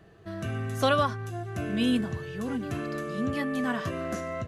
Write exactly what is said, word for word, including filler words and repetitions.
それはミーナは夜になると人間になる。